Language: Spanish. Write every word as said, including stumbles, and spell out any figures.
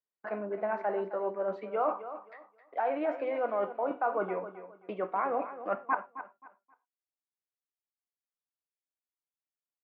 que me inviten a salir y todo, pero si yo, hay días que yo digo, no, hoy pago yo, y yo pago, normal.